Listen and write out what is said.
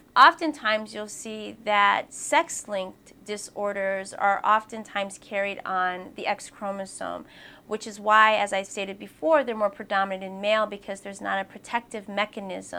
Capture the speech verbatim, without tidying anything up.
Oftentimes you'll see that sex-linked disorders are oftentimes carried on the X chromosome, which is why, as I stated before, they're more predominant in male because there's not a protective mechanism